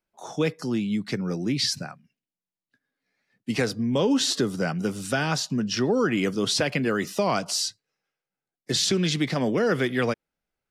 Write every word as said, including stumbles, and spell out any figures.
quickly you can release them. Because most of them, the vast majority of those secondary thoughts, as soon as you become aware of it, you're like,